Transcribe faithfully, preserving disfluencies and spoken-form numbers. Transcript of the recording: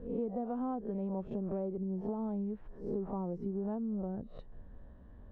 He had never heard the name of John Braden in his life, so far as he remembered.